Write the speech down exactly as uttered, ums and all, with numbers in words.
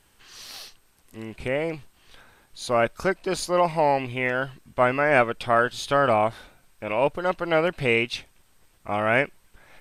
Okay, so I click this little home here by my avatar to start off. It'll open up another page. Alright,